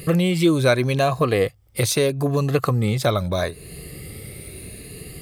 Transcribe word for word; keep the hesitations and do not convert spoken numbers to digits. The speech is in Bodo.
"नि जिउ जारिमिना हले एसे गुबुन रोखोमनि जालांबाय।"